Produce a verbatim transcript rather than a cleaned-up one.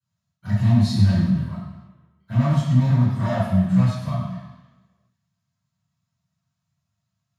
I came to see how you were doing. I noticed you made a withdrawal from your trust fund.